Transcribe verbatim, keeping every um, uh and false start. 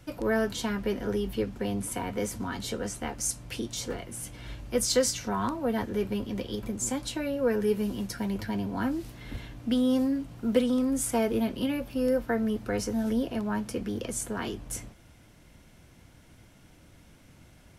World champion Olivia Bryn said this one. She was left speechless. It's just wrong. We're not living in the eighteenth century. We're living in twenty twenty-one. Bean Bryn said in an interview, for me personally, I want to be a slight.